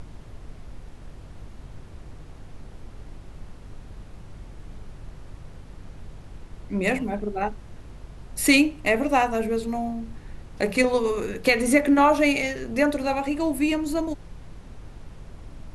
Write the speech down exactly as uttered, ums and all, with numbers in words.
Mesmo, é verdade. Sim, é verdade. Às vezes não. Aquilo quer dizer que nós, em- dentro da barriga, ouvíamos a música.